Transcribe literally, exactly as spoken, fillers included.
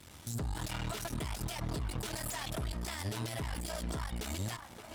Попадать, как не бегу назад, рулить на номера, делать благ.